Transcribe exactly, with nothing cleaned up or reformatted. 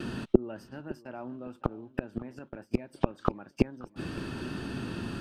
La seda serà un dels productes més apreciats pels comerciants estrangers.